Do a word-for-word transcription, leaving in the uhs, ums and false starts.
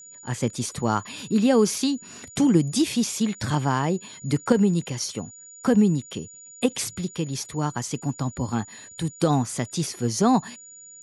à cette histoire. Il y a aussi tout le difficile travail de communication, communiquer, expliquer l'histoire à ses contemporains, tout en satisfaisant